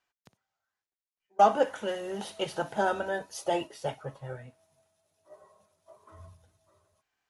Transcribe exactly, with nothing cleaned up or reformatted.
Robert Clues is the permanent State Secretary.